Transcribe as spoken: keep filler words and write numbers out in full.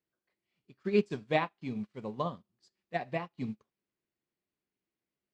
It creates a vacuum for the lungs. That vacuum